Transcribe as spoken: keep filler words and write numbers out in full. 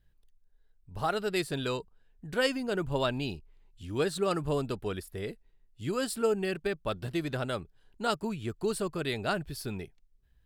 భారతదేశంలో డ్రైవింగ్ అనుభవాన్ని యుఎస్లో అనుభవంతో పోలిస్తే, యుఎస్లో నేర్పే పద్ధతి విధానం నాకు ఎక్కువ సౌకర్యంగా అనిపిస్తుంది.